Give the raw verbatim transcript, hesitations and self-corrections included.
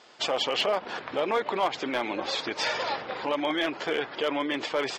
Așa și așa, dar noi cunoaștem neamul nostru, știți. La moment, chiar momente fără